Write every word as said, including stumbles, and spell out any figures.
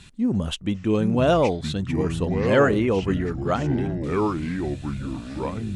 You must be doing well, since you are so merry over your grinding.